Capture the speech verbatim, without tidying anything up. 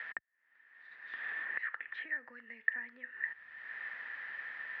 Включи огонь на экране.